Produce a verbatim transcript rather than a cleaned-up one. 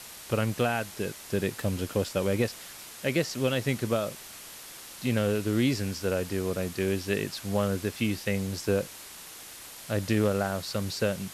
but I'm glad that that it comes across that way. I guess I guess when I think about, you know, the reasons that I do what I do, is that it's one of the few things that I do allow some certain